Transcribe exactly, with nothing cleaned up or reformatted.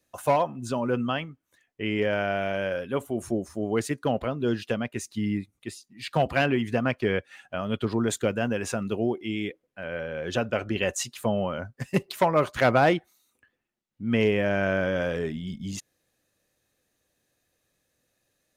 forme, disons-le de même. Et euh, là, il faut, faut, faut essayer de comprendre là, justement qu'est-ce qui. Qu'est-ce, je comprends là, évidemment qu'on euh, a toujours le Skoda d'Alessandro et euh, Jade Barbirati qui font, euh, qui font leur travail, mais euh, ils.